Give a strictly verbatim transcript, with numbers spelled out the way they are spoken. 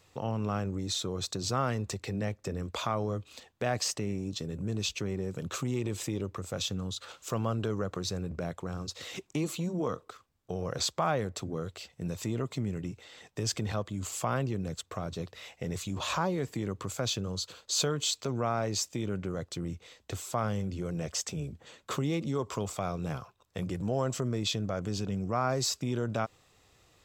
online resource designed to connect and empower backstage and administrative and creative theater professionals from underrepresented backgrounds. If you work or aspire to work in the theater community, this can help you find your next project. And if you hire theater professionals, search the Rise Theater Directory to find your next team. Create your profile now and get more information by visiting rise theater dot com.